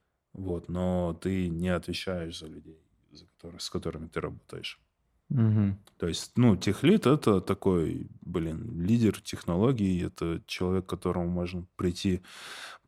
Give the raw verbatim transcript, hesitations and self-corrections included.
Вот, но ты не отвечаешь за людей, за которых, с которыми ты работаешь. Угу. То есть, ну, техлид — это такой, блин, лидер технологий, это человек, к которому можно прийти,